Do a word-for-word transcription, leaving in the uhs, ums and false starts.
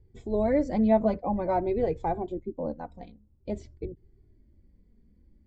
floors, and you have like, oh my God, maybe like five hundred people in that plane. It's